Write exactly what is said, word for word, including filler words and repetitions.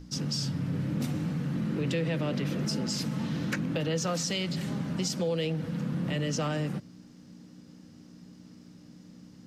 We do have our differences. But as I said this morning, and as I